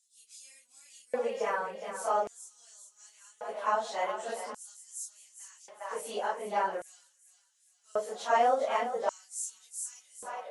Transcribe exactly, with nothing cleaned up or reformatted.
He peered more eagerly down and saw the cowshed and twisted to see up and down the road. Both the child and the dog